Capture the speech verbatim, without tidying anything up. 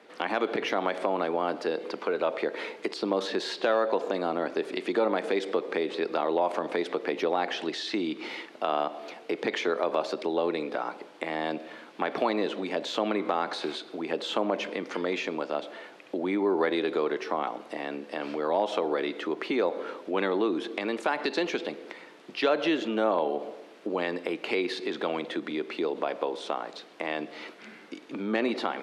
I have a picture on my phone. I wanted to, to put it up here. It's the most hysterical thing on earth. If, if you go to my Facebook page, our law firm Facebook page, you'll actually see uh, a picture of us at the loading dock. And my point is, we had so many boxes, we had so much information with us, we were ready to go to trial. And, and we're also ready to appeal, win or lose. And in fact, it's interesting. Judges know when a case is going to be appealed by both sides. And many times,